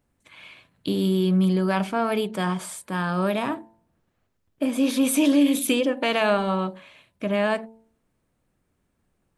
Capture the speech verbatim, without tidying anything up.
Y mi lugar favorito hasta ahora es difícil de decir, pero creo